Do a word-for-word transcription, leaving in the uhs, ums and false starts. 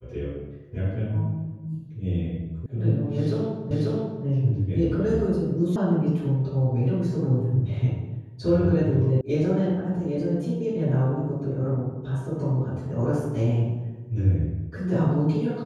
같아요. 약간 어. 예 그런 그래요. 예전 예전 네. 예 네. 그래도 이제 무수하는 게 좀 더 매력 있어 보이는데 저는 아 그래도 이제 예전에 하여튼 예전에 티비에 나오는 것도 여러 번 봤었던 것 같은데 어렸을 때. 네네. 근데 아 무기력